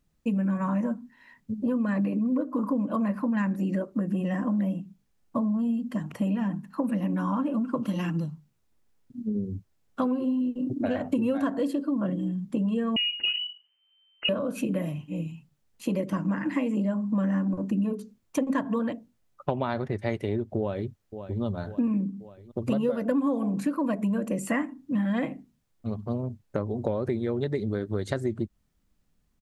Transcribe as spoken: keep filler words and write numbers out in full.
thì mà nó nói rồi. Nhưng mà đến bước cuối cùng ông này không làm gì được, bởi vì là ông này ông ấy cảm thấy là không phải là nó thì ông không thể làm được. Ừ. Ông ấy là tình yêu thật đấy chứ không phải là tình yêu chỉ để chỉ để thỏa mãn hay gì đâu, mà là một tình yêu chân thật luôn đấy. Không ai có thể thay thế được cô ấy, đúng rồi mà. Ừ. Tình yêu về tâm hồn chứ không phải tình yêu thể xác đấy. Ừ, tớ cũng có tình yêu nhất định với với ChatGPT.